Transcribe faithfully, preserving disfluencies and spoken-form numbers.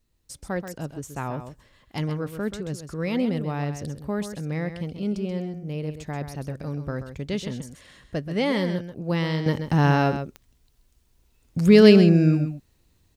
parts of the South and were referred to as granny midwives, and of course American Indian Native tribes had their own birth traditions. But then when uh, really